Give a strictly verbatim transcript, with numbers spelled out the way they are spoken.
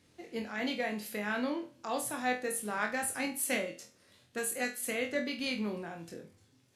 in einiger Entfernung außerhalb des Lagers ein Zelt, das er Zelt der Begegnung nannte.